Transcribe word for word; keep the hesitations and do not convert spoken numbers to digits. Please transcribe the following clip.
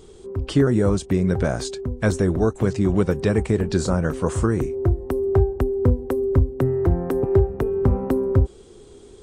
Curios being the best, as they work with you with a dedicated designer for free.